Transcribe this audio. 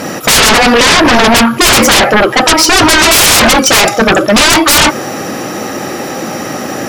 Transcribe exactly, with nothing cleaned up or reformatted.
സമയമുള്ള നമ്മൾ മത്തിയെ ചേർത്ത് കൊടുക്കുക. പക്ഷെ നമ്മൾ ചേർത്ത് കൊടുക്കണേ.